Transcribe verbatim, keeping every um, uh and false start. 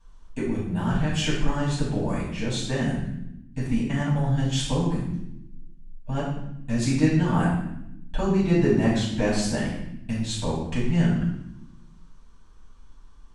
It would not have surprised the boy just then if the animal had spoken. But as he did not, Toby did the next best thing and spoke to him.